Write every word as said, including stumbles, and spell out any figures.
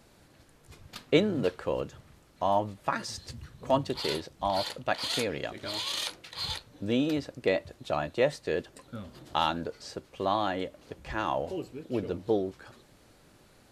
In the cud are vast quantities of bacteria. These get digested and supply the cow with the bulk